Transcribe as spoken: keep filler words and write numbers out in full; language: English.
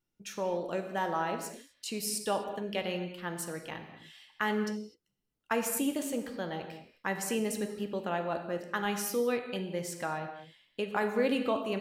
control over their lives to stop them getting cancer again. And I see this in clinic. I've seen this with people that I work with, and I saw it in this guy. It, I really got the